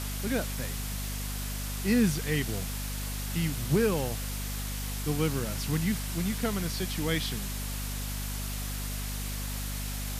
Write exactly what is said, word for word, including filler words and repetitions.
Look at that faith. Is able. He will deliver us. When you when you come in a situation